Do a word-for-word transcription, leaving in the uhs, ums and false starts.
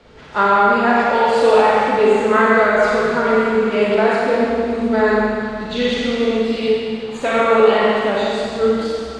Uh, we have also activists, migrants who are coming from the gay lesbian movement, the Jewish community, several anti-fascist groups.